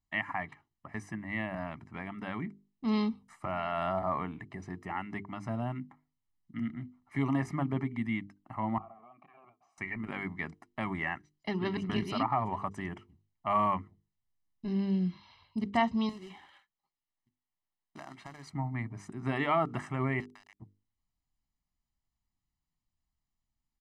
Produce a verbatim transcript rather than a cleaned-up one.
اي حاجه بحس ان هي بتبقى جامده قوي. امم فهقول لك يا ستي، عندك مثلا م- م. في اغنيه اسمها الباب الجديد، هو مهرجان كده بس جامد قوي بجد قوي يعني. الباب بالنسبه لي الجديد. بصراحه هو خطير. اه امم دي بتاعت مين دي؟ لا مش عارف اسمهم ايه، بس زي اه الدخلويه.